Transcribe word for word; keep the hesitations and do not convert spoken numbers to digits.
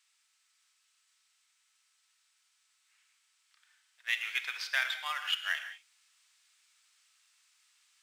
And then you get to the status monitor screen.